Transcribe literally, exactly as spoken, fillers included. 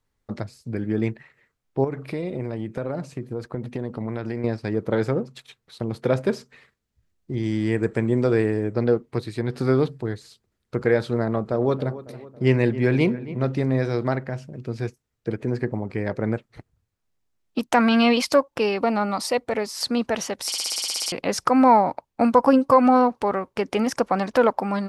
notas del violín. Porque en la guitarra, si te das cuenta, tiene como unas líneas ahí atravesadas, son los trastes, y dependiendo de dónde posiciones tus dedos, pues tocarías una nota u otra. Y en el violín no tiene esas marcas, entonces te lo tienes que como que aprender. Y también he visto que, bueno, no sé, pero es mi percepción. Es como un poco incómodo porque tienes que ponértelo como en